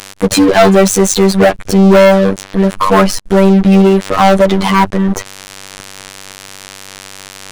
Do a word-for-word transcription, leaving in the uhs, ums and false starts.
The two elder sisters wept and wailed, and of course blamed Beauty for all that had happened.